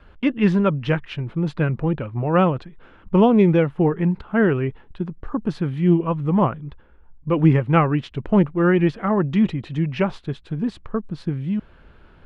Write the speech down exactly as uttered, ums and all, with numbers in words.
It is an objection from the standpoint of morality, belonging therefore entirely to the purposive view of the mind. But we have now reached a point where it is our duty to do justice to this purposive view.